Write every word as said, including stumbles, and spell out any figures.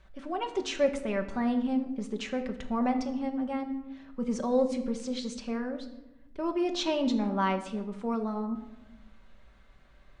If one of the tricks they are playing him is the trick of tormenting him again with his old superstitious terrors, there will be a change in our lives here before long.